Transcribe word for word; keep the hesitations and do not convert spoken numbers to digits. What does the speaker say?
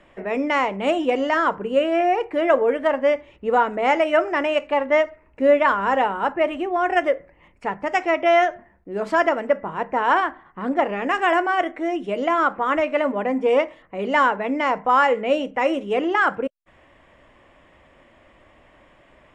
வெண்ணெய் நெய் எல்லாம் அப்படியே கீழே ஒழுகிறது, இவா மேலையும் நனையக்கிறது, கீழே ஆறா பெருகி ஓடுறது. சத்தத்தை கேட்டு யசோதை வந்து பார்த்தா அங்கே ரணகளமாக இருக்குது. எல்லா பானைகளும் உடஞ்சி எல்லா வெண்ணெய் பால் நெய் தயிர் எல்லாம் அப்படி